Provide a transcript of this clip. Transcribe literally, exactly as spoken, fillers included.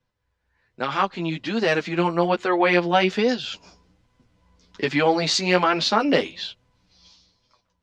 Now, how can you do that if you don't know what their way of life is? If you only see them on Sundays?